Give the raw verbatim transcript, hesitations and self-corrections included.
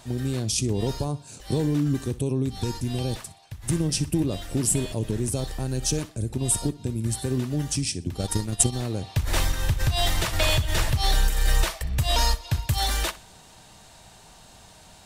Mânia și Europa, rolul lucrătorului de tineret. Vino și tu la cursul autorizat A N C, recunoscut de Ministerul Muncii și Educației Naționale.